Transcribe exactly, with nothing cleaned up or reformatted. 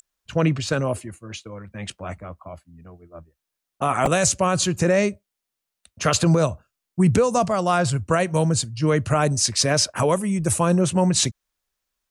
twenty percent off your first order. Thanks, Blackout Coffee. You know we love you. Uh, our last sponsor today, Trust and Will. We build up our lives with bright moments of joy, pride, and success. However you define those moments,